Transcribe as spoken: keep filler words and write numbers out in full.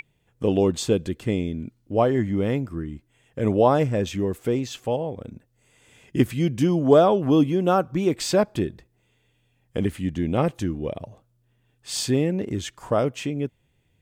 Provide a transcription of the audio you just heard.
The Lord said to Cain, "Why are you angry, and why has your face fallen? If you do well, will you not be accepted? And if you do not do well, sin is crouching at